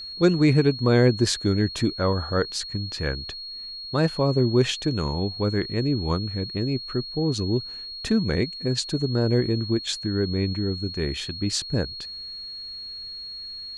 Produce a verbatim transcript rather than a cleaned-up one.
When we had admired the schooner to our heart's content, my father wished to know whether any one had any proposal to make as to the manner in which the remainder of the day should be spent.